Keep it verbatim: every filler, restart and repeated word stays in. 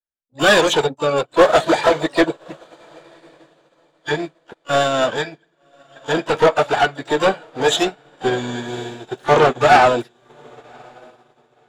لا يا باشا، ده انت توقف لحد كده. انت آه انت انت توقف لحد كده ماشي. ت- تتفرج بقى على